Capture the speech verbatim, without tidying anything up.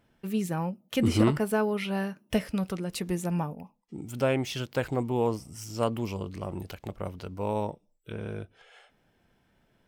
wizą. Kiedy mhm. się okazało, że techno to dla ciebie za mało? Wydaje mi się, że techno było za dużo dla mnie tak naprawdę, bo yy,